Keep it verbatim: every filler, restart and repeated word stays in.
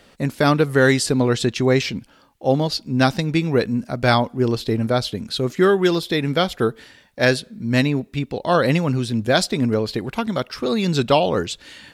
and found a very similar situation. Almost nothing being written about real estate investing. So if you're a real estate investor, as many people are, anyone who's investing in real estate, we're talking about trillions of dollars.